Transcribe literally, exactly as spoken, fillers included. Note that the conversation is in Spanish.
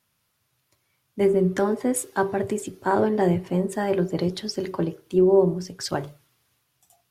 Desde entonces ha participado en la defensa de los derechos del colectivo homosexual.